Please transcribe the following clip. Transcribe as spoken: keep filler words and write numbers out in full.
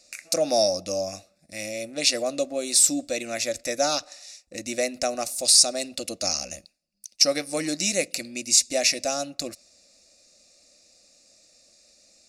altro modo. E invece quando poi superi una certa età eh, diventa un affossamento totale. Ciò che voglio dire è che mi dispiace tanto